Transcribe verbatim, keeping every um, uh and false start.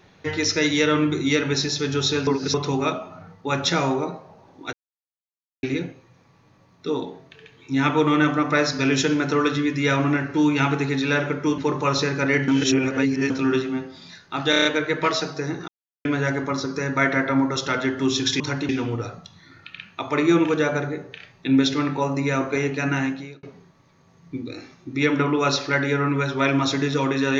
कि इसका year on year basis पे जो सेल ग्रोथ होगा वो अच्छा होगा लिए। तो यहाँ पे उन्होंने अपना प्राइस वैल्यूएशन मेथोडोलॉजी भी दिया। उन्होंने टू यहाँ पे देखिए जिलायर का टू फोर पर शेयर का रेट मेथोडोलॉजी में आप जा करके पढ़ सकते हैं, में जाके पढ़ सकते हैं। Bye Tata Motors target to sixty thirty नमूरा आप पढ़िए उनको जा करके। इन्वेस्टमेंट कॉल दिया और ये कहना है कि B M W was flat year on while Mercedes Audi